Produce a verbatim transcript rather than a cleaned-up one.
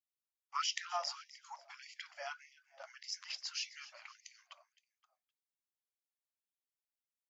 Waschkeller sollten die Luken belüftet werden, damit es nicht zu Schimmelbildung kommt.